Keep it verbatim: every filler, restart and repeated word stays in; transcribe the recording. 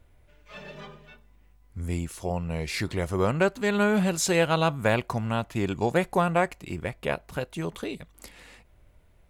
Vi från Kyrkliga förbundet vill nu hälsa er alla välkomna till vår veckoandakt i vecka trettiotre.